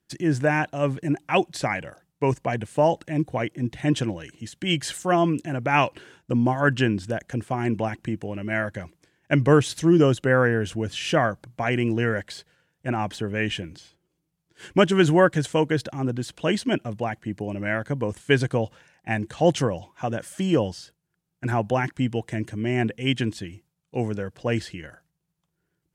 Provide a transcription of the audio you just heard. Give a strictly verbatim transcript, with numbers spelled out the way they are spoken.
is that of an outsider, both by default and quite intentionally. He speaks from and about the margins that confine black people in America and bursts through those barriers with sharp, biting lyrics and observations. Much of his work has focused on the displacement of black people in America, both physical and cultural, how that feels, and how black people can command agency over their place here.